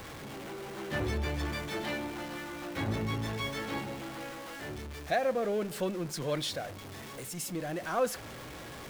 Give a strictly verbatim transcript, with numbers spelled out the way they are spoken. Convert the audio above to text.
Herr Baron von und zu Hornstein, es ist mir eine Aus...